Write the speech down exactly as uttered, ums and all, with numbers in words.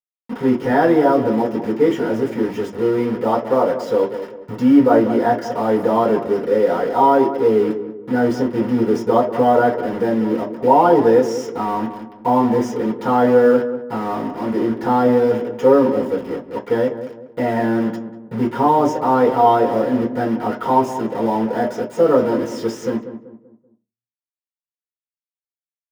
we carry out the multiplication as if you're just doing dot product. So d by dxi dotted with a I I, a. Now you simply do this dot product, and then we apply this um, on this entire um, on the entire term over here. Okay, and because I I are independent, are constant along x, et cetera, then it's just simple.